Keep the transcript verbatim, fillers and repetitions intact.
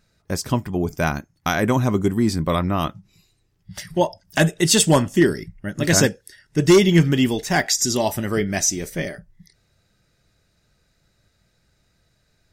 as comfortable with that. I don't have a good reason, but I'm not. Well, it's just one theory, right? Like okay. I said, the dating of medieval texts is often a very messy affair.